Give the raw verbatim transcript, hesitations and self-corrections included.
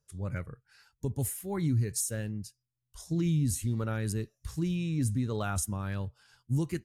whatever. But before you hit send, please humanize it. Please be the last mile. Look at